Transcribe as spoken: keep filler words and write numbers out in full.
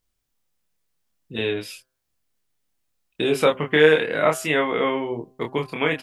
Isso. Isso é porque, assim, eu, eu, eu curto muito.